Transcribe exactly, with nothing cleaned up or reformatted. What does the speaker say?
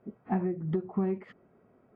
avec de quoi écrire.